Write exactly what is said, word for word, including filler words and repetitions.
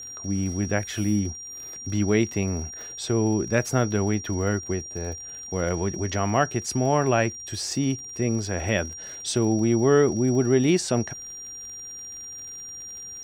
we would actually be waiting. So that's not the way to work with uh, with, with Jean-Marc. It's more like to see things ahead. So we were we would release some